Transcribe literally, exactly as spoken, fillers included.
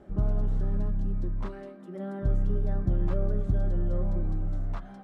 Bottles and I keep it quiet. Keep it all low ski, I'm the lowest of the lows.